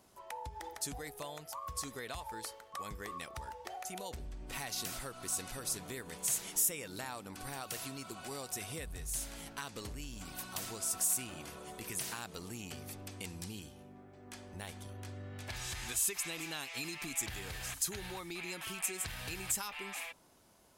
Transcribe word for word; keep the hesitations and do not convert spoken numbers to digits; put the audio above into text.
Two great phones, two great offers, one great network. T-Mobile. Passion, purpose, and perseverance. Say it loud and proud like you need the world to hear this. I believe I will succeed because I believe in me. Nike. The six ninety-nine Any Pizza Deals. Two or more medium pizzas, any toppings.